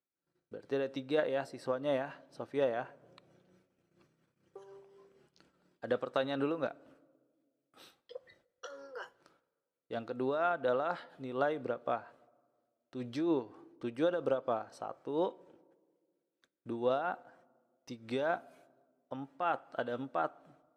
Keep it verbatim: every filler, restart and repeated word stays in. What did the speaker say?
Berarti ada tiga ya siswanya ya, Sofia ya. Ada pertanyaan dulu nggak? Enggak. Yang kedua adalah nilai berapa? tujuh. tujuh ada berapa? satu, dua, tiga, empat. Ada empat.